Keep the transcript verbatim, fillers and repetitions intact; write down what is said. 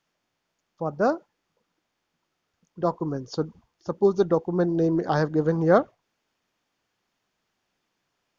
for the document. So suppose the document name I have given here,